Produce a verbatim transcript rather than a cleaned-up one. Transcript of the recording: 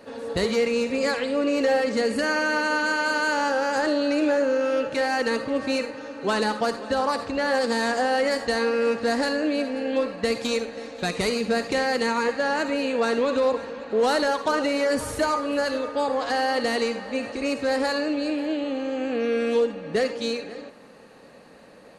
تجري بأعيننا جزاء لمن كان كفر ولقد تركناها آية فهل من مدكر فكيف كان عذابي ونذر ولقد يسرنا القرآن للذكر فهل من مدكر